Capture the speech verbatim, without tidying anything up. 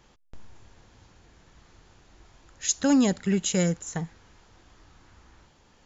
что не отключается